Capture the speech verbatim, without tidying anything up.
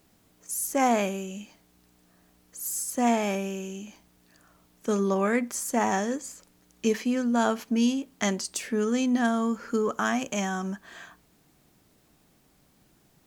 say, say. The Lord says, if you love me and truly know who I am,